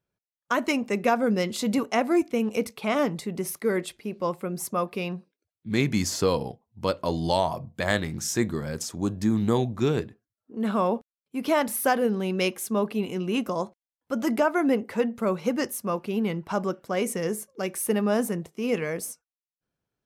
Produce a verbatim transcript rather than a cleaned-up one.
I think the government should do everything it can to discourage people from smoking. Maybe so, but a law banning cigarettes would do no good. No, you can't suddenly make smoking illegal, but the government could prohibit smoking in public places like cinemas and theaters.